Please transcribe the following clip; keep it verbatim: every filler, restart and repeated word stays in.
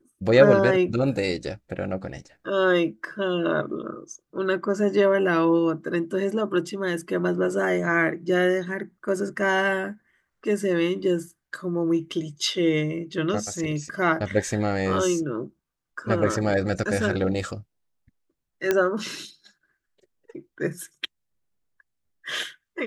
Voy a volver Ay, donde ella, pero no con ella. ay, Carlos, una cosa lleva a la otra. Entonces la próxima vez que más vas a dejar, ya dejar cosas cada que se ven ya es como muy cliché. Yo no Ah, sí, sé, sí. Car. La próxima Ay, vez, no, la próxima vez me Carlos. toca Esa, dejarle un hijo. esa,